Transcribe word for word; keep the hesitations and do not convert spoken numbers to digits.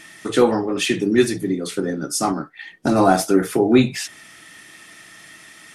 switch over. I'm going to shoot the music videos for the end of the summer in the last three or four weeks.